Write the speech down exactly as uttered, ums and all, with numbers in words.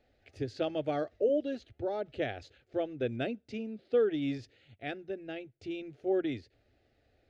to some of our oldest broadcasts from the nineteen thirties and the nineteen forties.